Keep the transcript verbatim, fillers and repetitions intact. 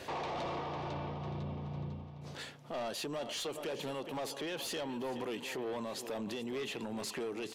семнадцать часов пять минут в Москве. Всем добрый, чего у нас там, день, вечер, но в Москве уже